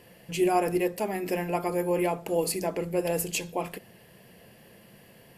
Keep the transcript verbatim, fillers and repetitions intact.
girare direttamente nella categoria apposita per vedere se c'è qualche